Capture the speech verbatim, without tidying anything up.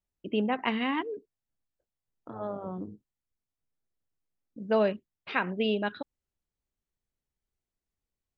Đi tìm đáp án. Ờ, rồi, thảm gì mà không